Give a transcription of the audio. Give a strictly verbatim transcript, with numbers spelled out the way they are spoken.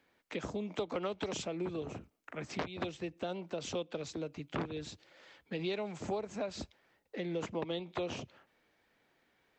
que junto con otros saludos recibidos de tantas otras latitudes me dieron fuerzas en los momentos